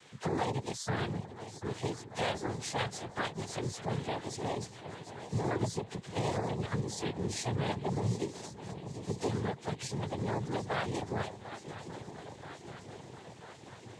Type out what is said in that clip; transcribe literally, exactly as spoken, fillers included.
For all of the same, with his dazzling shots of brightnesses from darkest light, the lights of the pale and the sudden shimmer of the moon, the dim reflection of a nobler body of light.